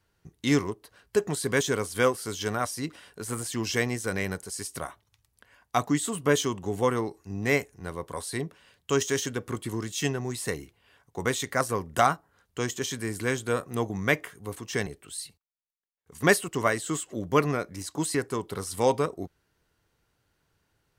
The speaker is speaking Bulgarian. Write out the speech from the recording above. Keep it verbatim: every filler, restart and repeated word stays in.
Ирод тък му се беше развел с жена си, за да се ожени за нейната сестра. Ако Исус беше отговорил не на въпроса им, той щеше да противоречи на Моисей. Ако беше казал да, той щеше да изглежда много мек в учението си. Вместо това Исус обърна дискусията от развода